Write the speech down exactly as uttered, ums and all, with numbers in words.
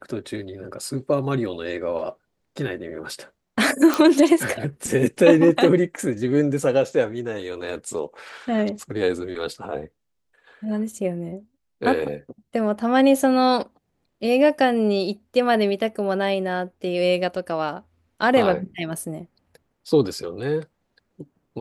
途中になんかスーパーマリオの映画は機内で見ました。本当ですか？絶対ネットフリックスで自分で探しては見ないようなやつを、はい。とりあえず見ました。はい。なんですよね。あと、えでもたまにその映画館に行ってまで見たくもないなっていう映画とかはあえれば見はい。ちゃいますね。そうですよね。